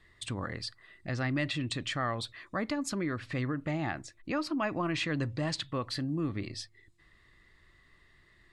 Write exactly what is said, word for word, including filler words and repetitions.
stories. As I mentioned to Charles, write down some of your favorite bands. You also might want to share the best books and movies.